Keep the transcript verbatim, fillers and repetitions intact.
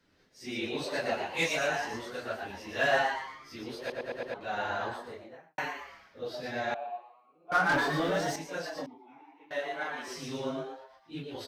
Si buscas la riqueza, si buscas la felicidad, si buscas la austeridad, o sea, vamos, no necesitas como una visión imposible.